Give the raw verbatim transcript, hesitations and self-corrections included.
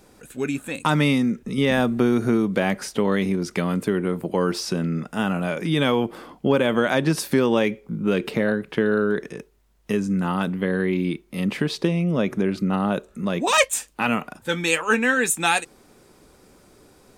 What do you think? I mean, yeah, boo-hoo backstory. He was going through a divorce and I don't know, you know, whatever. I just feel like the character is not very interesting. Like there's not like... What? I don't know. The Mariner is not...